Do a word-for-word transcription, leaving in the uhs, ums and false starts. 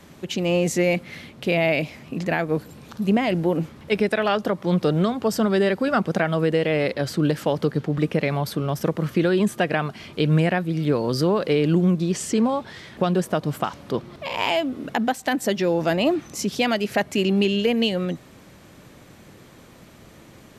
cinese che è il drago di Melbourne e che tra l'altro appunto non possono vedere qui ma potranno vedere sulle foto che pubblicheremo sul nostro profilo Instagram. È meraviglioso, è lunghissimo. Quando è stato fatto? È abbastanza giovane, si chiama difatti il Millennium